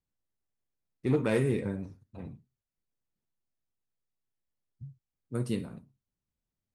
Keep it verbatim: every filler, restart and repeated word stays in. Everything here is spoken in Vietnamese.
Cái lúc đấy thì ờ, ờ, vâng chị nói.